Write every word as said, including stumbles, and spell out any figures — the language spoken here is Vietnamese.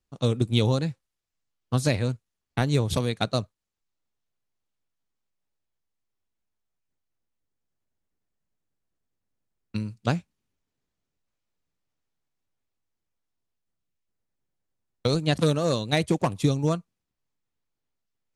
Ở được nhiều hơn đấy, nó rẻ hơn khá nhiều so với cá tầm. Ừ, đấy. Ừ, nhà thờ nó ở ngay chỗ quảng trường luôn.